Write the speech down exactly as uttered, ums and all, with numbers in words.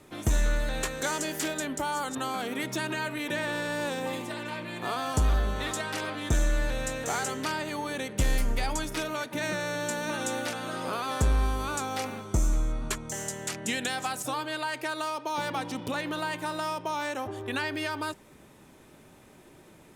Got me feeling paranoid each and every day. Uh, Right, I'm out here with a gang, and we still okay. Uh, you never saw me like a little boy, but you play me like a little boy though. You night me on my